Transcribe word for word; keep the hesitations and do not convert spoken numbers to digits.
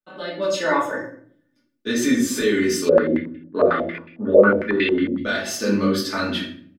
Like, what's your offer? This is seriously like one of the best and most tangible